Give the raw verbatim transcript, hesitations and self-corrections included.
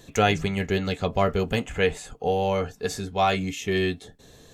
drive when you're doing like a barbell bench press, or this is why you should